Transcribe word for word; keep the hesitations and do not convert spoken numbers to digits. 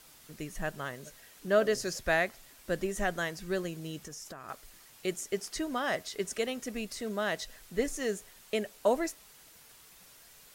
these headlines. No disrespect, but these headlines really need to stop. It's it's too much. It's getting to be too much. This is in over